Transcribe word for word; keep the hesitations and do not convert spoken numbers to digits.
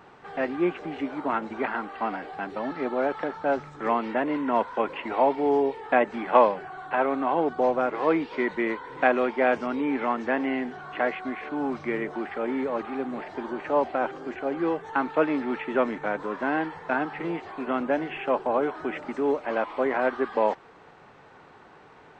در یک ویژگی با هم دیگه همسان هستند و اون عبارت است از راندن ناپاکی‌ها و بدی‌ها، ترانه‌ها و باورهایی که به بلاگردانی، راندن چشم شور، گره‌گشایی، آجیل مشکل‌گشا، بخت‌گشایی و امثال اینجور چیزا می‌پردازند و همچنین سوزاندن شاخه‌های خشکیده و علف‌های هرز باغ.